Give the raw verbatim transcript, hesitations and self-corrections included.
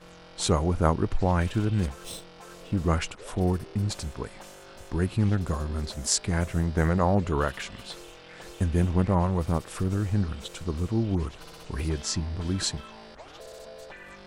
So, without reply to the nymphs, he rushed forward instantly, breaking their garments and scattering them in all directions, and then went on without further hindrance to the little wood where he had seen Bellissima.